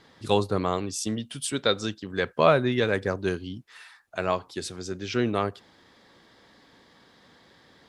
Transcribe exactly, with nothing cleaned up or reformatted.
grosse demande. Il s'est mis tout de suite à dire qu'il ne voulait pas aller à la garderie, alors que ça faisait déjà une heure